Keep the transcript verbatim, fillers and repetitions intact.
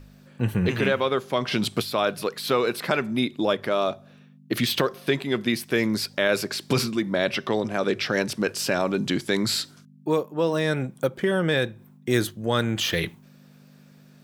Mm-hmm. It could have other functions besides like, so it's kind of neat. Like, uh, if you start thinking of these things as explicitly magical and how they transmit sound and do things. Well, well, and a pyramid is one shape.